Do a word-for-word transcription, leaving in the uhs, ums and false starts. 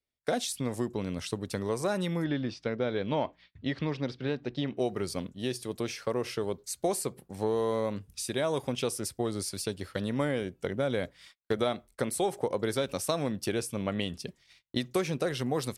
качественно выполнено, чтобы у тебя глаза не мылились и так далее, но их нужно распределять таким образом. Есть вот очень хороший вот способ, в сериалах он часто используется, в всяких аниме и так далее, когда концовку обрезать на самом интересном моменте. И точно так же можно